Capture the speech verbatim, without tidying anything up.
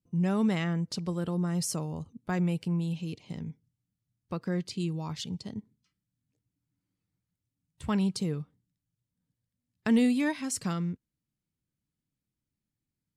no man to belittle my soul by making me hate him. Booker T. Washington. twenty-two. A new year has come,